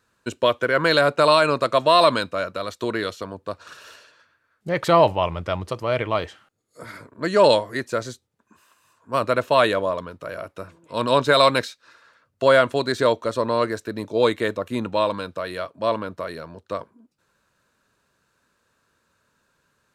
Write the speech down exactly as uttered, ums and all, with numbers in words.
patteria. Meillähän täällä ainoatakaan valmentaja täällä studiossa, mutta... Eikö sä ole valmentaja, mutta sä oot vaan eri lajissa? No joo, itse asiassa mä oon tänne faija-valmentaja, että on, on siellä onneksi pojan futisjoukkueessa on oikeasti niin kuin oikeitakin valmentajia, valmentajia, mutta